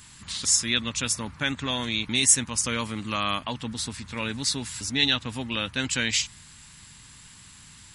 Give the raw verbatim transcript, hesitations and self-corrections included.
z jednoczesną pętlą i miejscem postojowym dla autobusów i trolejbusów. Zmienia to w ogóle tę część